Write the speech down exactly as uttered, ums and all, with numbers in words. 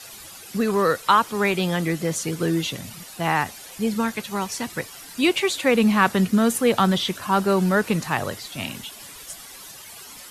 we were operating under this illusion that these markets were all separate. Futures trading happened mostly on the Chicago Mercantile Exchange.